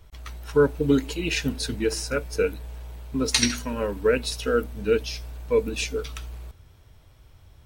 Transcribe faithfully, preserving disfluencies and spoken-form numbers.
For a publication to be accepted, it must be from a registered Dutch publisher.